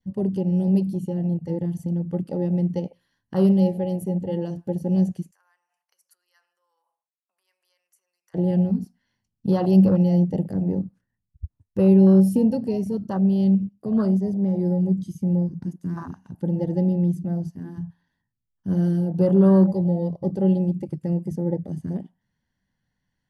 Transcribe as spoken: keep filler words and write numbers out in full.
porque no me quisieran integrar, sino porque obviamente hay una diferencia entre las personas que estaban estudiando bien, bien, siendo italianos y alguien que venía de intercambio. Pero siento que eso también, como dices, me ayudó muchísimo hasta aprender de mí misma, o sea, a verlo como otro límite que tengo que sobrepasar.